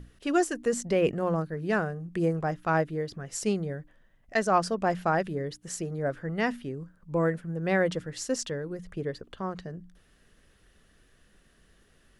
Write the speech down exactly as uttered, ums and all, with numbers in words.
He was at this date no longer young, being by five years my senior, as also by five years the senior of her nephew, born from the marriage of her sister with Peters of Taunton.